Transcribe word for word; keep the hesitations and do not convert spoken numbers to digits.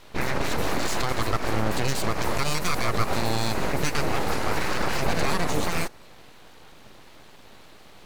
jenis bakunya itu ada baku vegan, ada susah